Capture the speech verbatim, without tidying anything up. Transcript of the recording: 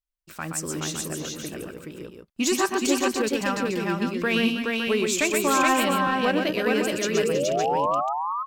find solutions that work for you. You just have to take into account your unique brain, where your strengths lie, and what are the areas that you might need.